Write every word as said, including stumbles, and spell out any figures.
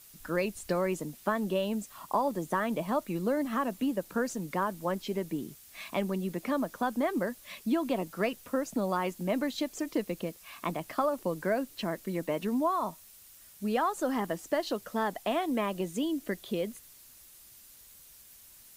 Great stories and fun games, all designed to help you learn how to be the person God wants you to be. And when you become a club member, you'll get a great personalized membership certificate and a colorful growth chart for your bedroom wall. We also have a special club and magazine for kids